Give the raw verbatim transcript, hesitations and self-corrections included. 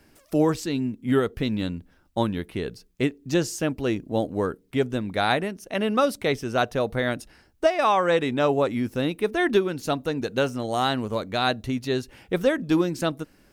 forcing your opinion on your kids. It just simply won't work. Give them guidance. And in most cases, I tell parents, they already know what you think. If they're doing something that doesn't align with what God teaches, if they're doing something